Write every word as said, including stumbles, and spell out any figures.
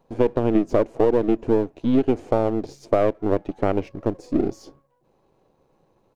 Das fällt noch in die Zeit vor der Liturgiereform des Zweiten Vatikanischen Konzils.